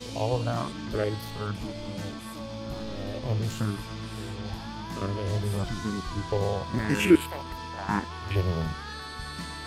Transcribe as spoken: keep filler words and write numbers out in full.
all out grades for uh, underserved or underrepresented people. It's just that genuine.